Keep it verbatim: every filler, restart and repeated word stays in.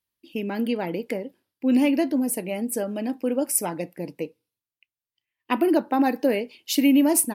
हेमांगी वाडेकर पुन्हा एकदा तुम्हा सगळ्यांचं मनपूर्वक स्वागत करते. आपण गप्पा मारतोय श्रीनिवास